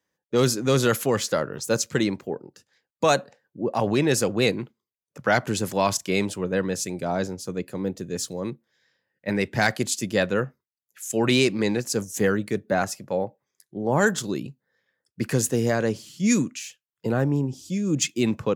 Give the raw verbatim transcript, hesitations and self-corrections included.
Those those are four starters. That's pretty important. But a win is a win. The Raptors have lost games where they're missing guys, and so they come into this one, and they package together forty-eight minutes of very good basketball, largely because they had a huge, and I mean huge, input